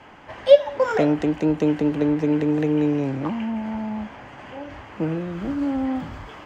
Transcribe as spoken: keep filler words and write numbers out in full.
Ting ting ting ting ting ting ting ting ting ting.